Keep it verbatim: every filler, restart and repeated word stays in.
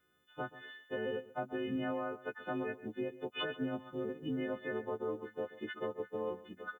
Tak, aby miała tak samo jak mówię poprzednio, imię ofiarowało wystarczy szkoła podstawowa.